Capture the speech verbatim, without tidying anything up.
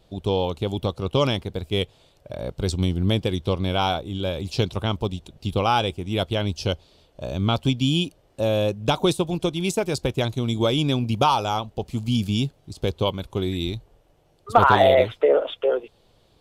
avuto, che ha avuto a Crotone, anche perché eh, presumibilmente ritornerà il, il centrocampo di, titolare, che dirà Pjanic, eh, Matuidi. Eh, da questo punto di vista ti aspetti anche un Higuain e un Dybala un po' più vivi rispetto a mercoledì? Rispetto Ma a eh, spero, spero, di,